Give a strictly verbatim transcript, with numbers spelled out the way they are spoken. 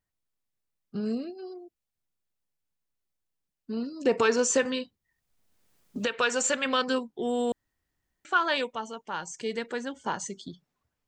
Hum, hum, depois você me, depois você me manda o, fala aí o passo a passo, que aí depois eu faço aqui.